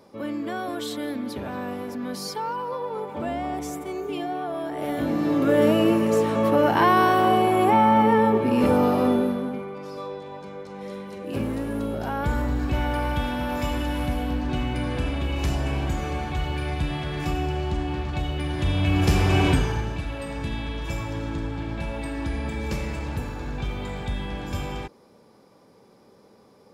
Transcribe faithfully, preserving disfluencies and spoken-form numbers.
When oceans rise, my soul rests in your embrace, for I am yours, you are